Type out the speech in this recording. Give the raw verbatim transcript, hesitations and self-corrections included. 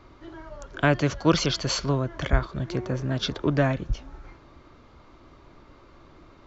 а ты в курсе что слово трахнуть это значит ударить